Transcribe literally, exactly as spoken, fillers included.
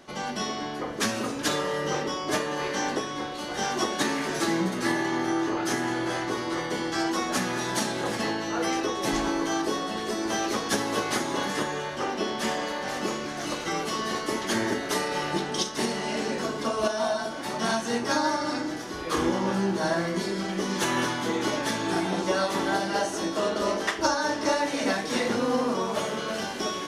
涙を流すことばかりだけど